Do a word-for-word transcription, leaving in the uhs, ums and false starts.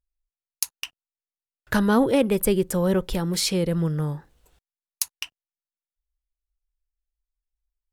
Kamau endete gĩtowero kĩa mũcere mũno.